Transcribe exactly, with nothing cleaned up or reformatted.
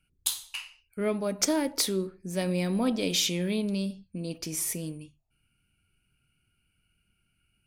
Robo tatu za mia moja ishirini ni tisini.